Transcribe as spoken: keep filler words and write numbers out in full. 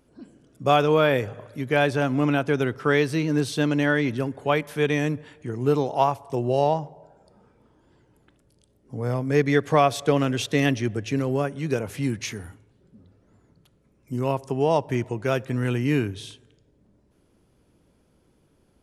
By the way, you guys have women out there that are crazy in this seminary. You don't quite fit in. You're a little off the wall. Well, maybe your profs don't understand you, but you know what? You got a future. You off the wall people God can really use.